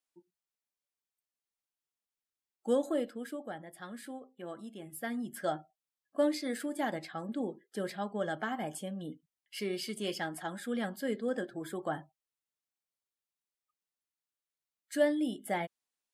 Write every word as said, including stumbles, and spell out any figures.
国会图书馆的藏书有 一点三亿册，光是书架的长度就超过了八百千米，是世界上藏书量最多的图书馆。专利在